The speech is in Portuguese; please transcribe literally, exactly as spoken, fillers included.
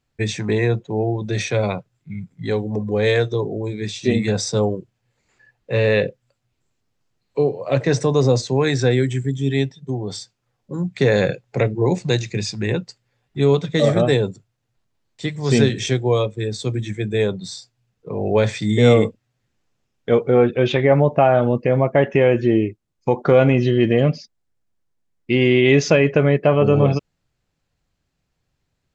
investimento ou deixar em, em alguma moeda ou investir em Sim. ação. O- A questão das ações, aí eu dividiria entre duas. Um que é para growth, né, de crescimento, e outro que é Aham. dividendo. O que que você Sim. chegou a ver sobre dividendos? O F I? Eu, eu, eu, eu cheguei a montar, eu montei uma carteira de focando em dividendos e isso aí também estava dando Boa.